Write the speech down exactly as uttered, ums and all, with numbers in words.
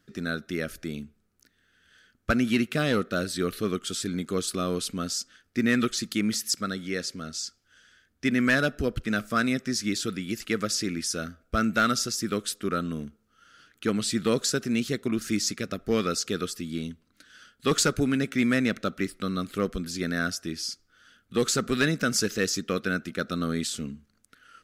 την αρτή αυτή. Πανηγυρικά εορτάζει ο Ορθόδοξος ελληνικός λαός μας την ένδοξη κοίμηση της Παναγίας μας. Την ημέρα που από την αφάνεια της γης οδηγήθηκε βασίλισσα, παντάνασα στη δόξα του ουρανού. Κι όμως η δόξα την είχε ακολουθήσει κατά πόδας και εδώ στη γη. Δόξα που μείνε κρυμμένη από τα πλήθη των ανθρώπων της γενεάς της. Δόξα που δεν ήταν σε θέση τότε να την κατανοήσουν.